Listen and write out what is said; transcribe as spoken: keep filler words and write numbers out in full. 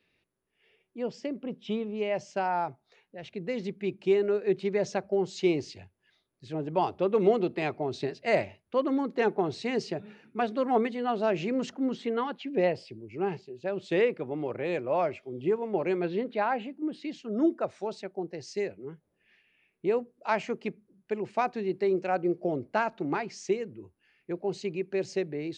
E eu sempre tive essa, acho que desde pequeno eu tive essa consciência. Vocês vão dizer, bom, todo mundo tem a consciência. É, todo mundo tem a consciência, mas normalmente nós agimos como se não a tivéssemos, não é? Eu sei que eu vou morrer, lógico, um dia eu vou morrer, mas a gente age como se isso nunca fosse acontecer, não é? E eu acho que pelo fato de ter entrado em contato mais cedo, eu consegui perceber isso.